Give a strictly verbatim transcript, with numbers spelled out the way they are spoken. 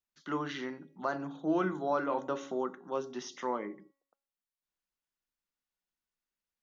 explosion, one whole wall of the fort was destroyed.